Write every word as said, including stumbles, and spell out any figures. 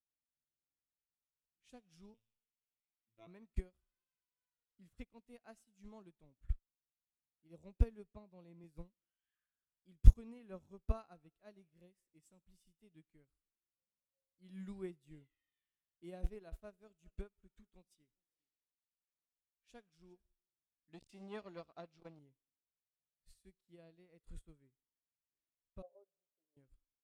Chaque jour, d'un même cœur, il fréquentait assidûment le temple. Il rompait le pain dans les maisons. Ils prenaient leur repas avec allégresse et simplicité de cœur. Ils louaient Dieu et avaient la faveur du peuple tout entier. Chaque jour, le Seigneur leur adjoignait ceux qui allaient être sauvés. Parole du Seigneur.